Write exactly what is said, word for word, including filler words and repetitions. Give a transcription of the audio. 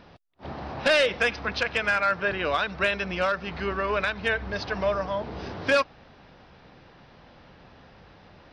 Hey, thanks for checking out our video. I'm Brandon the R V Guru, and I'm here at Mister Motorhome. Feel